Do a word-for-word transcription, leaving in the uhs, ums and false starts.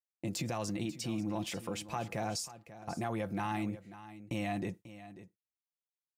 In two thousand eighteen, we launched our first podcast. Uh, now we have nine, and it and it